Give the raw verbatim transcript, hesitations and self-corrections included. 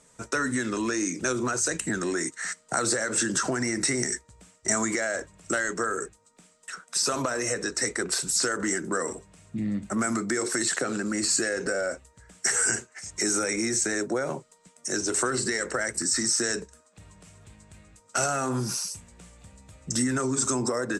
third year in the league. That was my second year in the league. I was averaging twenty and ten, and we got Larry Bird. Somebody had to take a subservient role. Mm. I remember Bill Fish coming to me and said, uh, it's like, he said, well, it's the first day of practice. He said, um, do you know who's going to guard the